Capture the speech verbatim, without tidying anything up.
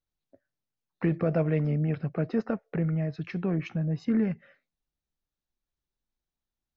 При подавлении мирных протестов применяется чудовищное насилие